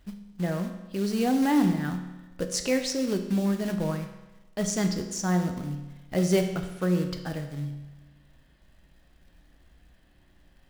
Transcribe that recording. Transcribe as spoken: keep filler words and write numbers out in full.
No, he was a young man now, but scarcely looked more than a boy, assented silently, as if afraid to utter them.